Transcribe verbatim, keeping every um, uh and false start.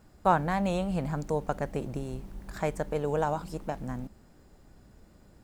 ก่อนหน้านี้ยังเห็นทำตัวปกติดีใครจะไปรู้ล่ะว่าเขาคิดแบบนั้น